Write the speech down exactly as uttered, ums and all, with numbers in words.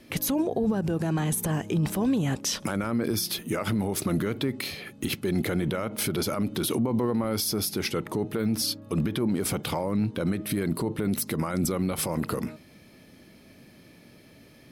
zum Oberbürgermeister informiert. Mein Name ist Joachim Hofmann-Göttig. Ich bin Kandidat für das Amt des Oberbürgermeisters der Stadt Koblenz und bitte um Ihr Vertrauen, damit wir in Koblenz gemeinsam nach vorn kommen.